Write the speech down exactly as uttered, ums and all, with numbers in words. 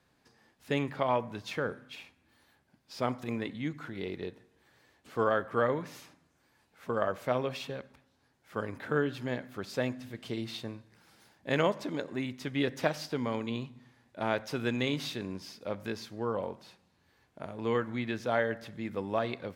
thing called the church, something that you created for our growth, for our fellowship, for encouragement, for sanctification, and ultimately to be a testimony uh, to the nations of this world. Uh, Lord, we desire to be the light of